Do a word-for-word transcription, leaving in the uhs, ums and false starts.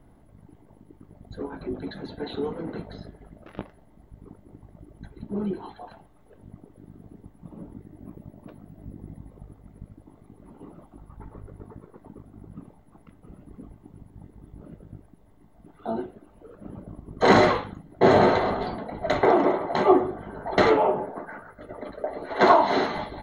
So I can fix the Special Olympics. Make money off of them. Father?